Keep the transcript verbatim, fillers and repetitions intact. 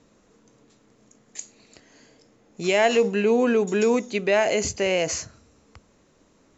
я люблю люблю тебя стс